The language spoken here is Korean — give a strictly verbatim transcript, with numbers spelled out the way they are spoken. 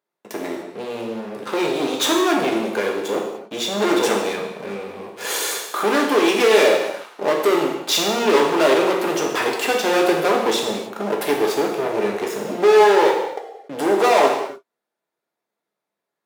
드네. 음, 그게 이천 년 일이니까요, 그죠? 이십 년 전이에요. 음, 그래도 이게 어떤 진위 여부나 이런 것들은 좀 밝혀져야 된다고 보십니까? 어떻게 보세요, 김한길 의원께서는? 뭐 누가